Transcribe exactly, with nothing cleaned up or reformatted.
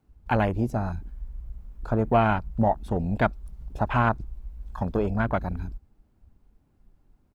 อะไรที่จะเขาเรียกว่าเหมาะสมกับสภาพของตัวเองมากกว่ากันครับ